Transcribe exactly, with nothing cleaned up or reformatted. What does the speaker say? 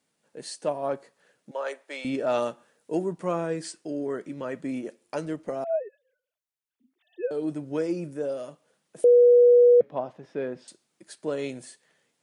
a stock might be uh, overpriced or it might be underpriced. So the way the hypothesis explains